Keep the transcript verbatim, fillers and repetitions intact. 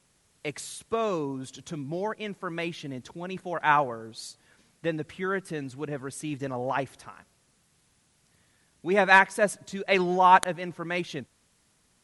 exposed to more information in twenty-four hours than the Puritans would have received in a lifetime. We have access to a lot of information.